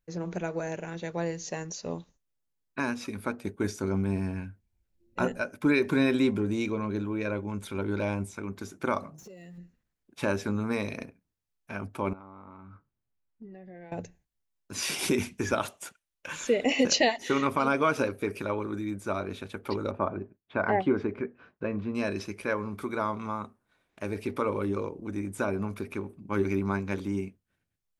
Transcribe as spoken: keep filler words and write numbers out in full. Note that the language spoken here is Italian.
se non per la guerra, cioè qual è il senso? Eh sì, infatti è questo che a me... a- Eh, a- Pure, pure nel libro dicono che lui era contro la violenza, contro... però, sì, cioè, secondo me è un po' una... una cagata. Sì, esatto. Sì, Cioè, cioè, se uno fa una cosa è perché la vuole utilizzare, cioè c'è poco da fare. Cioè, eh, anch'io se cre- da ingegnere se creo un programma è perché poi lo voglio utilizzare, non perché voglio che rimanga lì